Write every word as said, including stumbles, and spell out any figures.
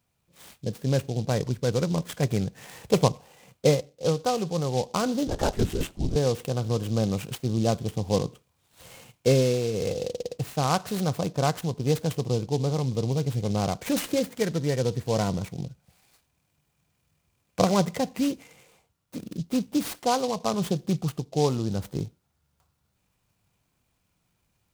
με τις τιμές που, πάει, που έχει πάει το ρεύμα, φυσικά και είναι. Τέλος πάντων, ε, ρωτάω λοιπόν εγώ, αν δεν είναι κάποιος σπουδαίος και αναγνωρισμένος στη δουλειά του και στον χώρο του, ε, θα άξιζε να φάει κράξιμο επειδή έσκασε το προεδρικό μέγαρο με βερμούδα και σαγιονάρα? Ποιος σχέστηκε ρε παιδιά για το τι φοράμε, ας πούμε? Πραγματικά τι, τι, τι, τι σκάλωμα πάνω σε τύπους του κόλλου είναι αυτοί?